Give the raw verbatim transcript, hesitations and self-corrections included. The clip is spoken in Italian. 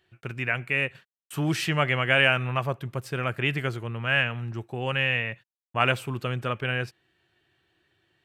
per dire anche Tsushima, che magari ha non ha fatto impazzire la critica, secondo me è un giocone, vale assolutamente la pena di ess